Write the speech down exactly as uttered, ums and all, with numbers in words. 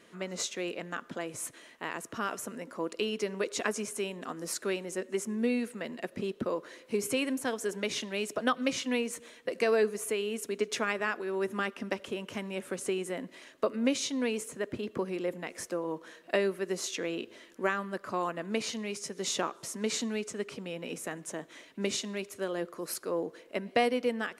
ministry in that place uh, as part of something called Eden, which, as you've seen on the screen, is a, this movement of people who see themselves as missionaries, but not missionaries that go overseas. We did try that. We were with Mike and Becky in Kenya for a season, but missionaries to the people who live next door, over the street, round the corner, missionaries to the shops, missionary to the community centre, missionary to the local school, embedded in that